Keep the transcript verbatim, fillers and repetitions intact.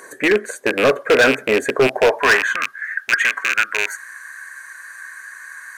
Disputes did not prevent musical cooperation, which included both